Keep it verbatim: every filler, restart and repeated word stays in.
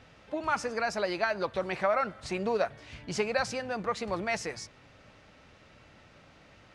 Pumas es gracias a la llegada del doctor Mejía Barón, sin duda, y seguirá siendo en próximos meses.